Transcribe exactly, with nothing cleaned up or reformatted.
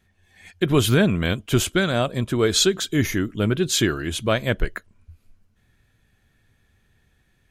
It was then meant to spin out into a six-issue limited series by Epic.